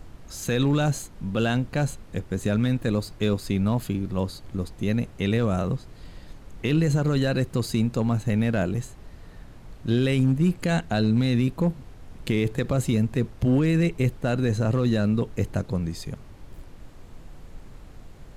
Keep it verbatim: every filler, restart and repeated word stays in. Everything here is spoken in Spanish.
células blancas, especialmente los eosinófilos, los tiene elevados, el desarrollar estos síntomas generales le indica al médico que este paciente puede estar desarrollando esta condición.